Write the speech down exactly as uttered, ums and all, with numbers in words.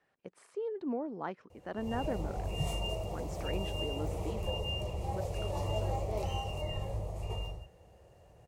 it seemed more likely that another motive, one strangely Elizabethan, was the cause of the